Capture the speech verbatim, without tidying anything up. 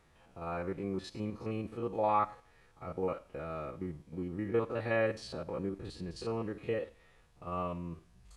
Uh, everything was steam clean for the block. I bought, uh, we, we rebuilt the heads. I bought a new piston and cylinder kit. Um,